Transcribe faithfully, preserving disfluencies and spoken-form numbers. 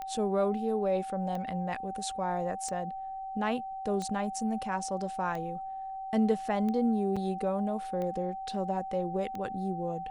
So rode he away from them and met with a squire that said, Knight, those knights in the castle defy you, and defenden you ye go no further till that they wit what ye would.